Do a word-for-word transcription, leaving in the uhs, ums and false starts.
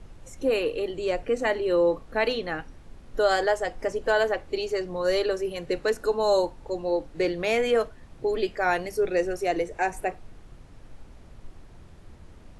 Es que el día que salió Karina, todas las, ac- casi todas las actrices, modelos y gente pues como, como del medio publicaban en sus redes sociales hasta